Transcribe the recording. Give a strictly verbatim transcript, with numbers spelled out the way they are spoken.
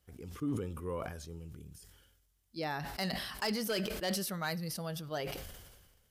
like improve and grow as human beings. Yeah, and I just like that just reminds me so much of like